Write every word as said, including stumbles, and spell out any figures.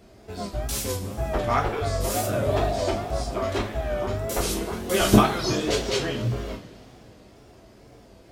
Tacos. Oh yeah, tacos is green.